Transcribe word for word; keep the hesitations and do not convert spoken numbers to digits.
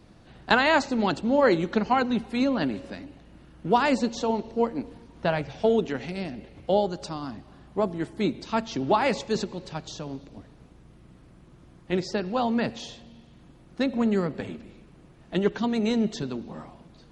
And I asked him once, Maury, you can hardly feel anything. Why is it so important that I hold your hand all the time, rub your feet, touch you? Why is physical touch so important? And he said, well, Mitch, think when you're a baby and you're coming into the world